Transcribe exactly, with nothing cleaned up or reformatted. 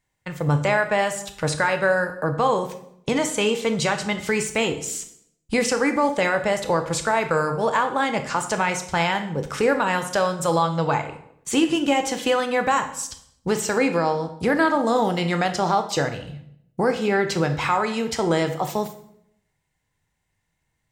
And from a therapist, prescriber, or both in a safe and judgment-free space. Your Cerebral therapist or prescriber will outline a customized plan with clear milestones along the way, so you can get to feeling your best. With Cerebral, you're not alone in your mental health journey. We're here to empower you to live a full